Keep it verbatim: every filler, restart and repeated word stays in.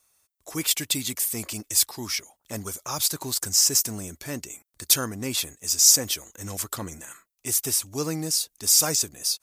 Quick strategic thinking is crucial, and with obstacles consistently impending, determination is essential in overcoming them. It's this willingness, decisiveness,